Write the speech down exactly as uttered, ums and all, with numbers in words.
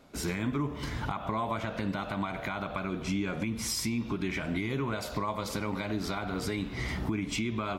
Dezembro. A prova já tem data marcada para o dia vinte e cinco de janeiro. As provas serão realizadas em Curitiba,